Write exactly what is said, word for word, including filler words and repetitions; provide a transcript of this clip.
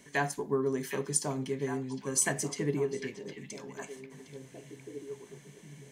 That's what we're really focused on, given the sensitivity of the data that we deal with.